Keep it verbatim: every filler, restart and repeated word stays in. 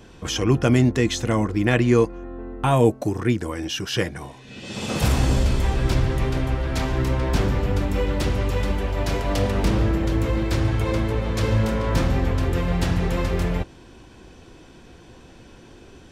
absolutamente extraordinario ha ocurrido en su seno.